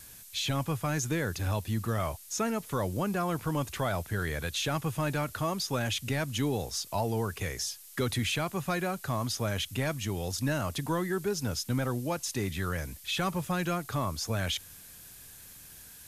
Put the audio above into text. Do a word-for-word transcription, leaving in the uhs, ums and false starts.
Shopify's there to help you grow. Sign up for a one dollar per month trial period at shopify.com slash gabjewels, all lowercase. Go to shopify.com slash gabjewels now to grow your business no matter what stage you're in. Shopify.com slash